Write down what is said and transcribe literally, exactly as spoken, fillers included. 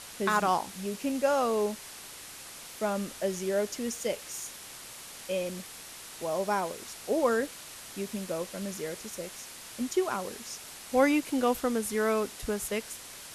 At all. You can go from a zero to a six in twelve hours. Or you can go from a zero to six in two hours. Or you can go from a zero to a six